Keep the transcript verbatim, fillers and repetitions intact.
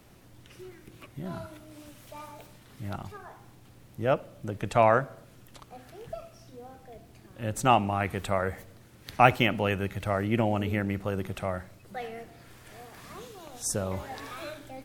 Yeah. Yeah. Yep, the guitar. I think that's your guitar. It's not my guitar. I can't play the guitar. You don't want to hear me play the guitar. So,